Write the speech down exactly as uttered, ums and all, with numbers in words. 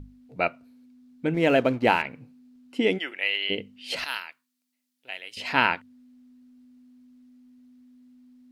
แบบมันมีอะไรบางอย่างที่ยังอยู่ในฉากหลายๆฉาก